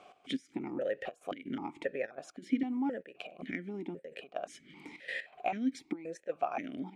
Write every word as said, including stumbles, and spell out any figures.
just going to really piss Layton off, to be honest, because he doesn't want to be king. I really don't think he does. Alex brings the vial